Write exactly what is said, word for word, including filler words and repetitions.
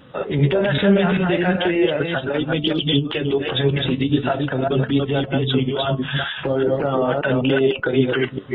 international में हमने देखा कि संघाई में जो चीन के दो पसंद सीधी की सारी करीबन बीस हजार तीन सौ टन के करीब